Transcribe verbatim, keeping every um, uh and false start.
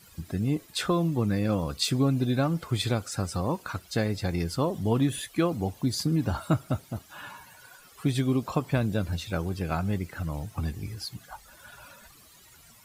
그랬더니 처음 보네요. 직원들이랑 도시락 사서 각자의 자리에서 머리 숙여 먹고 있습니다. 후식으로 커피 한잔 하시라고 제가 아메리카노 보내드리겠습니다.